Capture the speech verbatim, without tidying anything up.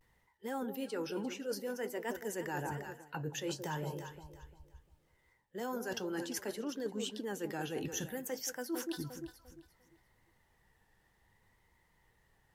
Leon wiedział, że musi rozwiązać zagadkę zegara, aby przejść dalej. Leon zaczął naciskać różne guziki na zegarze i przekręcać wskazówki.